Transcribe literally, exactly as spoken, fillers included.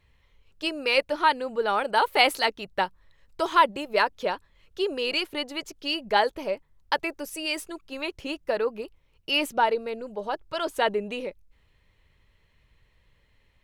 ਕੀ ਮੈਂ ਤੁਹਾਨੂੰ ਬੁਲਾਉਣ ਦਾ ਫੈਸਲਾ ਕੀਤਾ? ਤੁਹਾਡੀ ਵਿਆਖਿਆ ਕੀ ਮੇਰੇ ਫਰਿੱਜ ਵਿੱਚ ਕੀ ਗਲਤ ਹੈ ਅਤੇ ਤੁਸੀਂ ਇਸ ਨੂੰ ਕਿਵੇਂ ਠੀਕ ਕਰੋਗੇ, ਇਸ ਬਾਰੇ ਮੈਨੂੰ ਬਹੁਤ ਭਰੋਸਾ ਦਿੰਦੀ ਹੈ।